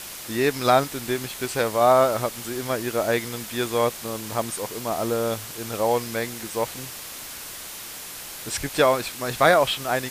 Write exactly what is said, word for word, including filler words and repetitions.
In jedem Land, in dem ich bisher war, hatten sie immer ihre eigenen Biersorten und haben es auch immer alle in rauen Mengen gesoffen. Es gibt ja auch, ich, ich war ja auch schon einige